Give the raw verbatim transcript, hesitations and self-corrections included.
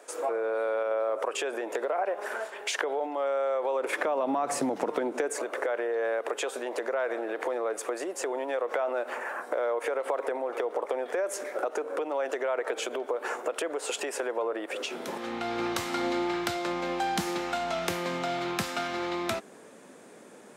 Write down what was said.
proces de integrare și că vom valorifica la maxim oportunitățile pe care procesul de integrare ne le pune la dispoziție. Uniunea Europeană oferă foarte multe oportunități, atât până la integrare cât și după, dar trebuie să știi să le valorifici.